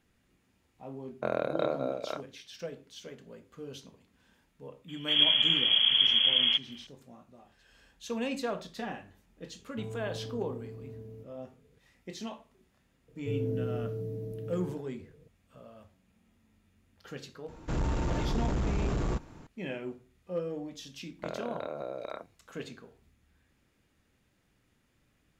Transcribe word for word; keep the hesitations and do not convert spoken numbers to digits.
I would uh, work on that switch straight straight away personally, but you may not do that because of warranties and stuff like that. So an eight out of ten, it's a pretty fair score really. Uh, it's not being uh, overly uh, critical, and it's not being, you know, oh, it's a cheap guitar uh, critical.